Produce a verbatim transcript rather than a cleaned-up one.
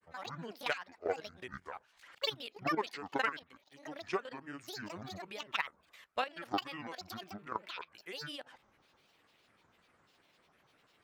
ma rinunziato all'eredità. Quindi noi certamente incominciando a mio zio, Enrico Biancardi, poi mio fratello Giulio Biancardi e io